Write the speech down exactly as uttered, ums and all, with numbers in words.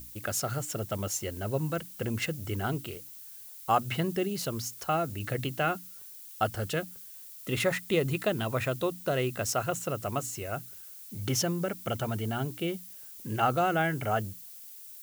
एकसहस्रतमस्य नवम्बर् त्रिंशत् दिनाङ्के आभ्यन्तरी संस्था विघटिता अथ च त्रिषष्ट्यधिकनवशतोत्तरैकसहस्रतमस्य डिसेम्बर् प्रथमदिनाङ्के नागाल्याण्ड् राज्